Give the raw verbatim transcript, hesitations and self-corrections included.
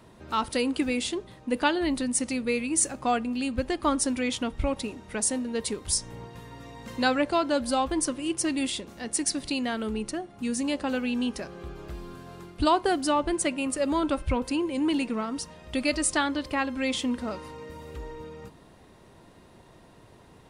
After incubation, the color intensity varies accordingly with the concentration of protein present in the tubes. Now record the absorbance of each solution at six hundred fifty nanometer using a colorimeter. Plot the absorbance against amount of protein in milligrams to get a standard calibration curve.